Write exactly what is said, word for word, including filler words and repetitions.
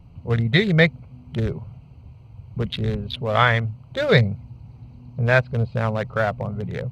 what do you do? You make do, which is what I'm doing. And that's going to sound like crap on video.